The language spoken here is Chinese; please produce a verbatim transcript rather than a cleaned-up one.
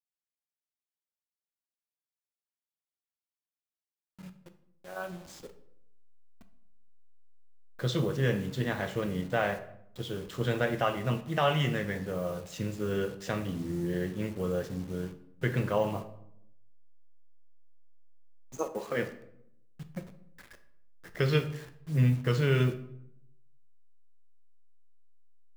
可是我记得你之前还说你在就是出生在意大利，那么意大利那边的薪资相比于英国的薪资会更高吗？那不会的。可是，嗯，可是